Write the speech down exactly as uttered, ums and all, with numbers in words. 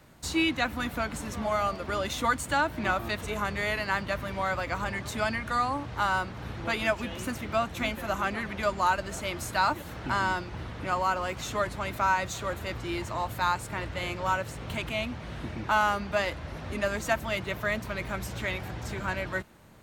She definitely focuses more on the really short stuff, you know, fifty, one hundred, and I'm definitely more of like a one hundred, two hundred girl. Um, but you know, we, since we both train for the one hundred, we do a lot of the same stuff. Um, you know, a lot of like short twenty-fives, short fifties, all fast kind of thing, a lot of kicking. Um, but you know, there's definitely a difference when it comes to training for the two hundred versus